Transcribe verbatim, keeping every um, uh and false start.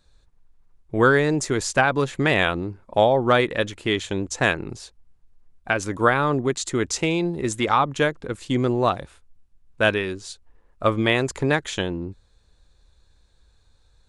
wherein to establish man all right education tends, as the ground which to attain is the object of human life, that is, of man's connection